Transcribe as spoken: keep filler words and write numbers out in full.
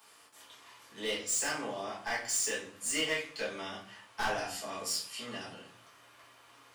Les Samoa accèdent directement à la phase finale.